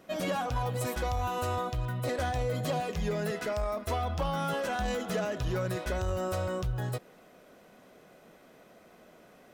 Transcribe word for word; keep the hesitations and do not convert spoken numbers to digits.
ella mopsika, era ella Gionica, papá era ella Gionica.